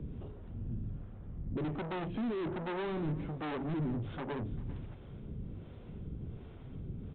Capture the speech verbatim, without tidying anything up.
But it could be two, it could be one, it could be a meeting, so there's